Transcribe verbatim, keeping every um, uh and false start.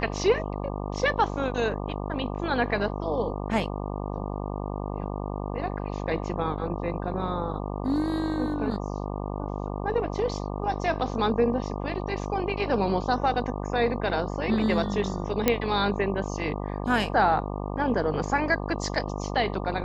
チュチューパス、今みっつの中だと、はい。オペラクリスが一番安全かな。うーなんか、ん。まあでも中心はチュアパスも安全だし、プエルトエスコンディードももうサーファーがたくさんいるから、そういうう意味では中心、そーん。の辺は安全だし、はい。ただ、なんだろうな、山岳地帯地帯とか、なんか